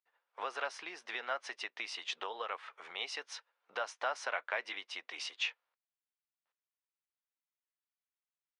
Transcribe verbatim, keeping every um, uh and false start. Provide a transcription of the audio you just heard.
возросли с двенадцати тысяч долларов в месяц до ста сорока девяти тысяч.